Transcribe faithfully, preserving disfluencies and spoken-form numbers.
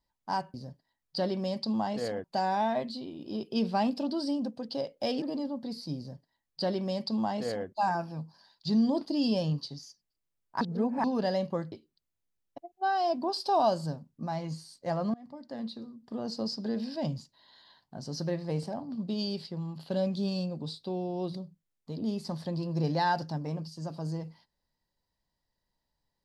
Ah, de alimento mais Certo. tarde e, e vai introduzindo, porque é isso que o organismo precisa, de alimento mais Certo. saudável, de nutrientes. A gordura, ela é importante, ela é gostosa, mas ela não é importante para a sua sobrevivência. A sua sobrevivência é um bife, um franguinho gostoso, delícia, um franguinho grelhado também, não precisa fazer